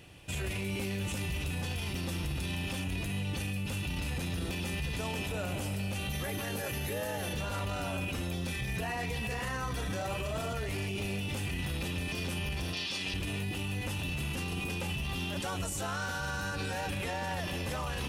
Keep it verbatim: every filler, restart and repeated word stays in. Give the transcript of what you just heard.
trees. Don't uh, break me look good, mama, flagging down the double E. Don't the sun look good, going